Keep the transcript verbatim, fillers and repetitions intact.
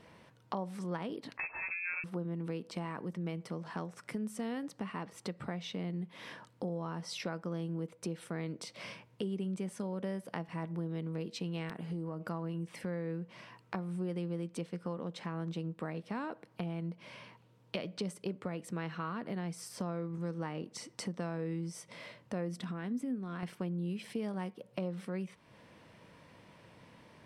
Of late, women reach out with mental health concerns, perhaps depression or struggling with different eating disorders. I've had women reaching out who are going through a really, really difficult or challenging breakup, and it just, it breaks my heart, and I so relate to those those times in life when you feel like everything